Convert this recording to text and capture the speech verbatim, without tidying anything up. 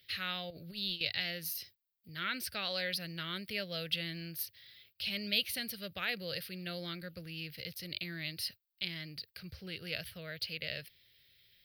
how we as non-scholars and non-theologians can make sense of a Bible if we no longer believe it's inerrant and completely authoritative.